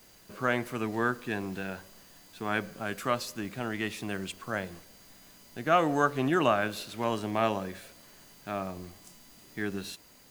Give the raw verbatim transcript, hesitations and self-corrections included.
praying for the work, and uh, so I, I trust the congregation there is praying. That God will work in your lives as well as in my life um, here this